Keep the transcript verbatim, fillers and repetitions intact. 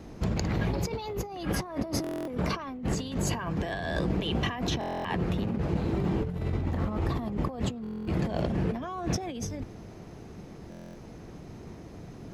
这边这一侧就是看机场的 departure 厅，然后看过境旅客，然后这里是